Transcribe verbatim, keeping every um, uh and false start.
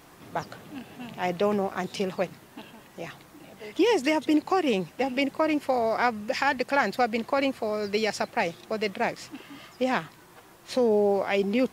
back. Mm-hmm. I don't know until when. Mm-hmm. Yeah. Yes, they have been calling. They have been calling for, I've had the clients who have been calling for their supply, for the drugs. Mm-hmm. Yeah. So I knew